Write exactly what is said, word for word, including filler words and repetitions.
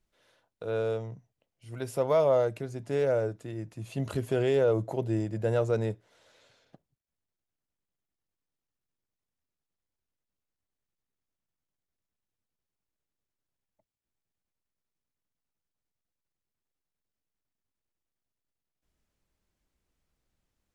Euh, je voulais savoir euh, quels étaient euh, tes, tes films préférés euh, au cours des, des dernières années.